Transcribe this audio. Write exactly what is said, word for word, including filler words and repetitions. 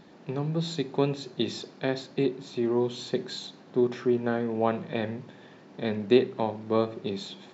Number sequence IS S eight Zero six two three nine one M and Date of birth IS